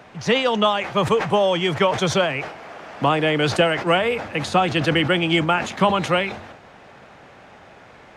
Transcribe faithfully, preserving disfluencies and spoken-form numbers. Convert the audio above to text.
Ideal night for football, you've got to say. My name is Derek Ray, excited to be bringing you match commentary.